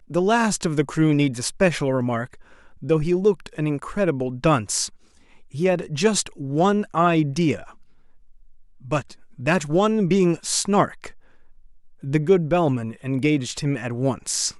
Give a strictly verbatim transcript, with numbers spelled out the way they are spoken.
The last of the crew needs a special remark, though he looked an incredible dunce. He had just one idea, but that one being snark. The good bellman engaged him at once.